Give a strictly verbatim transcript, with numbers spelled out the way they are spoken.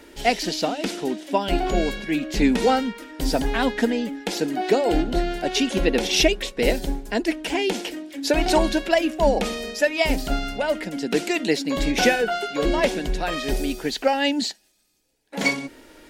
Exercise called five four three two one, some alchemy, some gold, a cheeky bit of Shakespeare, and a cake. So it's all to play for. So yes, welcome to the Good Listening To Show, your life and times with me, Chris Grimes.